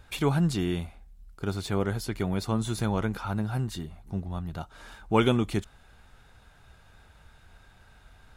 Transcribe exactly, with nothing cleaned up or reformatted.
필요한지, 그래서 재활을 했을 경우에 선수 생활은 가능한지 궁금합니다. 월간 루키의